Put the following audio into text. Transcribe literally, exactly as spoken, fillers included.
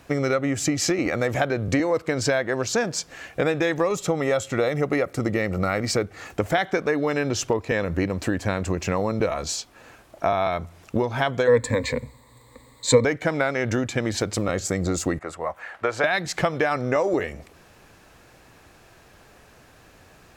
the W C C, and they've had to deal with Gonzaga ever since. And then Dave Rose told me yesterday, and he'll be up to the game tonight, he said the fact that they went into Spokane and beat them three times, which no one does, uh, will have their attention. So they come down here. Drew Timme said some nice things this week as well. The Zags come down knowing